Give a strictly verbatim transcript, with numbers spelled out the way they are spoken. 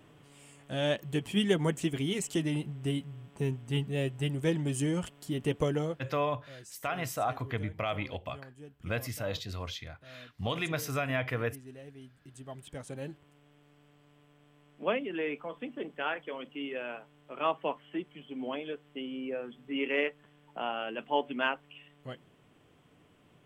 Euh, depuis le mois de février, est-ce qu'il y a des, des, des, des nouvelles mesures qui n'étaient pas là? To stane sa ako keby pravý opak. Veci sa ešte zhoršia. Modlíme sa za nejaké veci. Oui, les consignes sanitaires qui ont été euh, renforcées plus ou moins, là, c'est, euh, je dirais, euh, le port du masque. Oui.